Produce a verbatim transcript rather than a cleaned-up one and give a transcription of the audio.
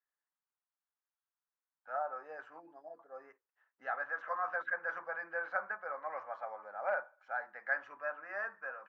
Claro, y es uno, otro, y, y a veces conoces gente súper interesante, pero no los vas a volver a ver. O sea, y te caen súper bien, pero